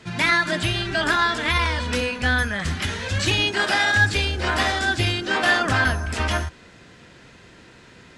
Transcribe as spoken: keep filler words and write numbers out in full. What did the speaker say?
Now the jingle hop has begun. Jingle bell, jingle bell, jingle bell rock.